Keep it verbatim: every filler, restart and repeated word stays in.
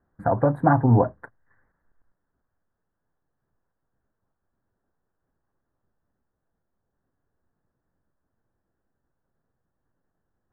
او بتقعد تسمعها طول الوقت.